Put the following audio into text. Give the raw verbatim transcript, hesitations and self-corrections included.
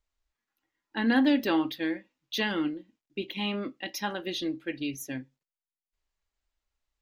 Another daughter, Joan, became a television producer.